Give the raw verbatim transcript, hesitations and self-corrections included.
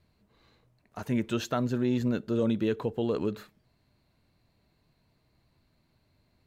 I think it does stand to reason that there'd only be a couple that would